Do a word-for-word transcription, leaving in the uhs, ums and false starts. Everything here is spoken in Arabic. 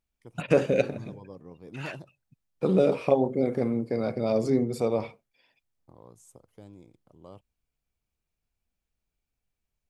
كانت هتطير من هنا بدرب هنا. الله يرحمه، كان كان كان كان عظيم بصراحة. هو السقف يعني الله